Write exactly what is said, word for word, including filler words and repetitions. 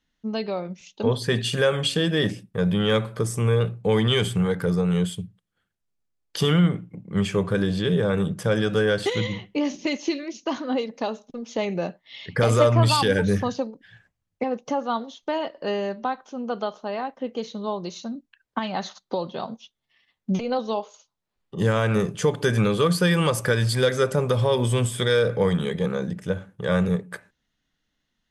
da O görmüştüm. seçilen bir şey değil. Ya Dünya Kupası'nı oynuyorsun ve kazanıyorsun. Kimmiş o kaleci? Yani İtalya'da yaşlı bir Ya seçilmişten hayır, kastım şeydi. Ya işte kazanmış kazanmış yani. sonuçta, evet kazanmış ve e, baktığında dataya kırk yaşında olduğu için en yaş futbolcu olmuş. Dinozor. Yani çok da dinozor sayılmaz. Kaleciler zaten daha uzun süre oynuyor genellikle. Yani